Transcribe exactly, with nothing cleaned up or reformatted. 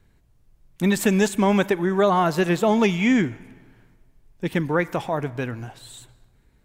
And it's in this moment that we realize that it is only you that can break the heart of bitterness.